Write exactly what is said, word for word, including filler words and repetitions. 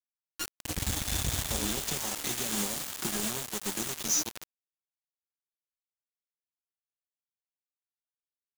On notera également que le nombre de bénéficiaires